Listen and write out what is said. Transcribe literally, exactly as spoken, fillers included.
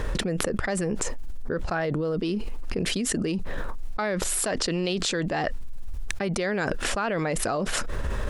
Edmund said present, replied Willoughby, confusedly, are of such a nature that I dare not flatter myself